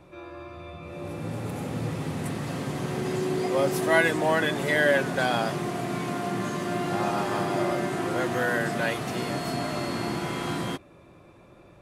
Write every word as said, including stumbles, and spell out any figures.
Well, it's Friday morning here in uh, uh, November nineteenth.